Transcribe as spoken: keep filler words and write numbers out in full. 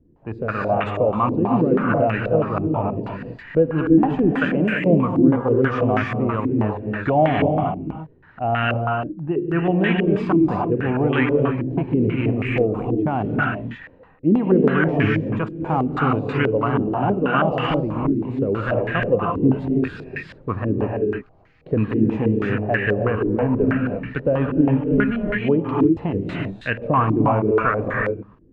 this over the last twelve months, even wrote some Daily Telegraph on this. But the passion for any form of revolution, I feel, has gone. Uh, th- there will need to be something that will really, really kick in here before we can change. Any revolution just can't turn it to the land. Over the last twenty years or so, we've had a couple of attempts. We've had the convention, we've had the referendum, but they've been pretty weak attempts at trying to overthrow